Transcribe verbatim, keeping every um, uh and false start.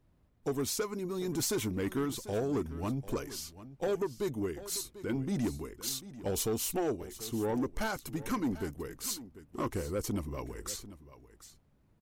Over seventy million decision makers all in one place. All the big wigs, then medium wigs. Also small wigs who are on the path to becoming big wigs. Okay, that's enough about wigs.